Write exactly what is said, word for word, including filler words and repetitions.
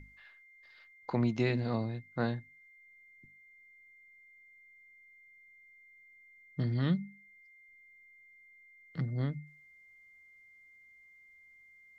Comme idée, là, ouais. Ouais. Mhm. Mhm.